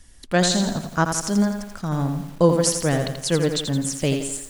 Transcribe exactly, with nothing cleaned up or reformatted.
Expression of obstinate calm overspread Sir Richmond's face.